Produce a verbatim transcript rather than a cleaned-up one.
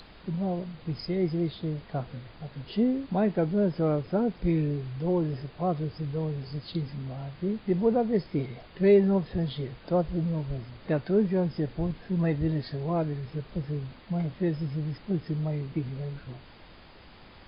כמו פסקי זה ככה. Atunci, Maica Dumnezeu s-a lăsat pe douăzeci și patru douăzeci și cinci martie, de Buda vestire. Trei nopți în șir, toate nu au văzut. De atunci a început să mai bine și oamenii, să pot să manifeste, să discuție mai bine, mai ușor.